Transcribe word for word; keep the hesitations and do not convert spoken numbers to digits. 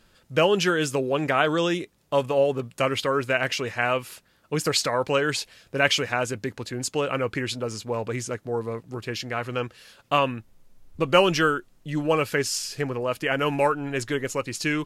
Bellinger is the one guy, really, of the, all the Dodger starters that actually have, at least their star players, that actually has a big platoon split. I know Peterson does as well, but he's like more of a rotation guy for them. Um, but Bellinger, you want to face him with a lefty. I know Martin is good against lefties too,